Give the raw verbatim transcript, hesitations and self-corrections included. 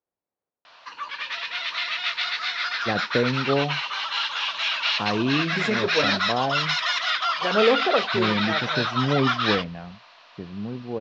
La tengo ahí. Dicen que buena. Ya no lo Oscar. Que me dice que es muy buena. Que es muy buena.